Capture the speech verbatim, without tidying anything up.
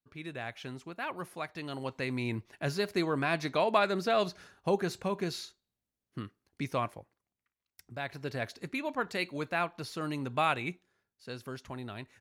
repeated actions without reflecting on what they mean, as if they were magic all by themselves. Hocus pocus. Hmm. Be thoughtful. Back to the text. If people partake without discerning the body, says verse twenty-nine,